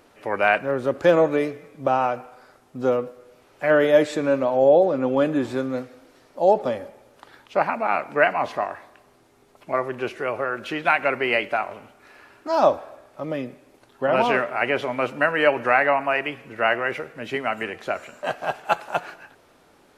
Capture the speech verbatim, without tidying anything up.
for that. There's a penalty by the aeration in the oil, and the wind is in the oil pan. So how about Grandma's car? What if we just drill her? She's not going to be eight thousand. No. I mean, Grandma? I guess unless, remember the old drag-on lady, the drag racer? I mean, she might be the exception.